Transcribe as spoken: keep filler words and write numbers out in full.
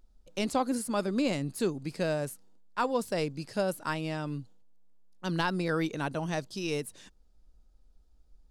and talking to some other men too, because I will say, because I am, I'm not married and I don't have kids,